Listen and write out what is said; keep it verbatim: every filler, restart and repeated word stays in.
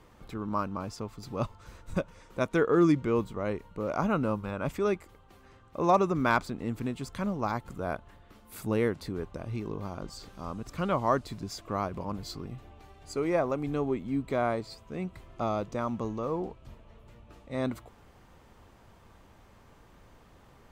to remind myself as well that they're early builds, right? But I don't know, man. I feel like a lot of the maps in Infinite just kind of lack that flair to it that Halo has. Um, it's kind of hard to describe, honestly. So yeah, let me know what you guys think uh, down below. And of course,